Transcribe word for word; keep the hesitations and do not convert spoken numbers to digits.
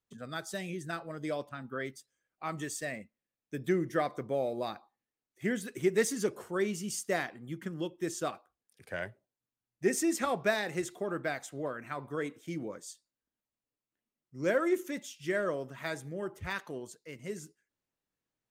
I'm not saying he's not one of the all-time greats. I'm just saying the dude dropped the ball a lot. Here's the, here, this is a crazy stat, and you can look this up. Okay. This is how bad his quarterbacks were and how great he was. Larry Fitzgerald has more tackles in his